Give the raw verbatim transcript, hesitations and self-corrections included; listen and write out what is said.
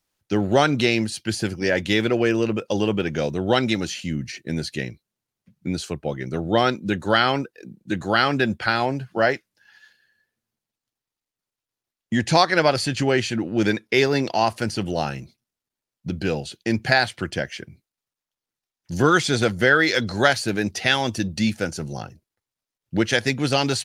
The run game specifically, I gave it away a little bit a little bit ago. The run game was huge in this game, in this football game. The run, the ground, the ground and pound, right? You're talking about a situation with an ailing offensive line, the Bills, in pass protection, versus a very aggressive and talented defensive line, which I think was on display